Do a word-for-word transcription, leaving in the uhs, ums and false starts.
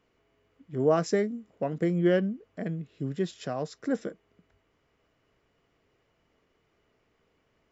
Yeo Ah Seng Hwang Peng Yuan and Hugh Charles Clifford